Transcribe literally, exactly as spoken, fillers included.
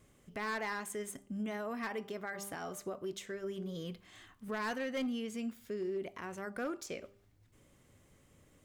badasses know how to give ourselves what we truly need rather than using food as our go-to.